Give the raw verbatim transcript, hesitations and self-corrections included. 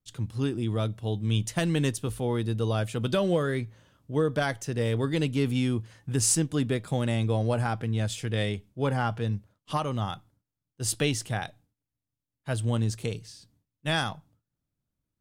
which completely rug pulled me ten minutes before we did the live show. But don't worry, we're back today. We're going to give you the Simply Bitcoin angle on what happened yesterday. What happened? Hot or not, the Space Cat has won his case. Now,